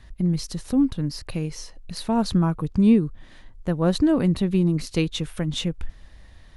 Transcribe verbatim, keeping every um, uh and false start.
In Mister Thornton's case, as far as Margaret knew, there was no intervening stage of friendship.